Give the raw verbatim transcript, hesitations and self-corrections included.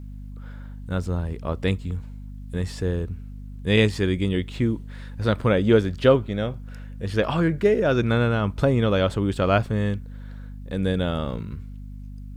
And I was like, oh, thank you. And they said, they said again, you're cute. That's why I pointed at you as a joke, you know. And she's like, oh, you're gay. I was like, no, no, no, I'm playing, you know. Like, also we started laughing, and then um,